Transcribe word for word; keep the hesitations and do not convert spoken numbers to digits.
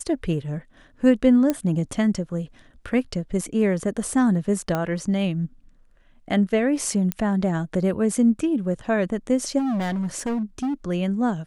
Master Peter, who had been listening attentively, pricked up his ears at the sound of his daughter's name, and very soon found out that it was indeed with her that this young man was so deeply in love.